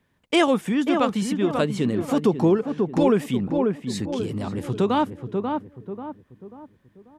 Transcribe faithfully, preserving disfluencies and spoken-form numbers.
et refuse de participer au traditionnel photocall pour le film. Ce qui énerve les photographes.